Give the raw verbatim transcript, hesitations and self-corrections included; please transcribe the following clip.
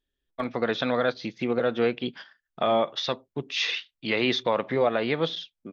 configuration वगैरह, CC वगैरह जो है कि अ, सब कुछ यही स्कॉर्पियो वाला ही है, बस